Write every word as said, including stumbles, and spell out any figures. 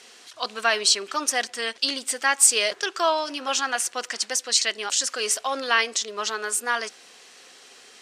Odbywają się koncerty i licytacje, tylko nie można nas spotkać bezpośrednio. Wszystko jest online, czyli można nas znaleźć.